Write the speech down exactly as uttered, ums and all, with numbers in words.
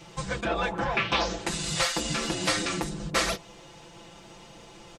Funkadelic Group.